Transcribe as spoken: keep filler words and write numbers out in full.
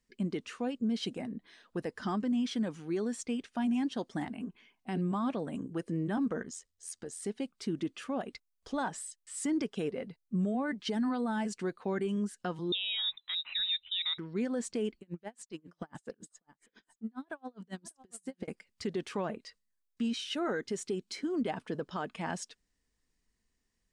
in Detroit, Michigan, with a combination of real estate financial planning and modeling with numbers specific to Detroit, plus syndicated, more generalized recordings of real estate investing classes, not all of them specific to Detroit. Be sure to stay tuned after the podcast